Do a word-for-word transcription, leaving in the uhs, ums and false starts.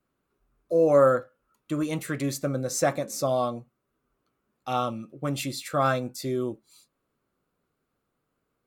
Or do we introduce them in the second song um, when she's trying to